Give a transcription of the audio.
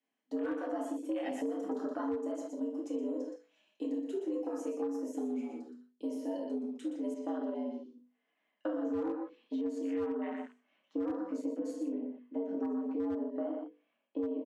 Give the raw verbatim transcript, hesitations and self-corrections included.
de l'incapacité à se mettre entre parenthèses pour écouter l'autre et de toutes les conséquences que ça engendre, et ce, dans toutes les sphères de la vie. Heureusement, j'ai aussi vu l'inverse, qui montre que c'est possible d'être dans un climat de paix et